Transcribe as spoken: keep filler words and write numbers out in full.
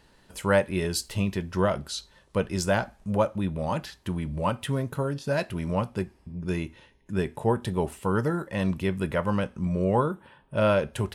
threat is tainted drugs. But is that what we want? Do we want to encourage that? Do we want the the the court to go further and give the government more uh,